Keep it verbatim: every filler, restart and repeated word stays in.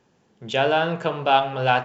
Jalan Kembang Melati.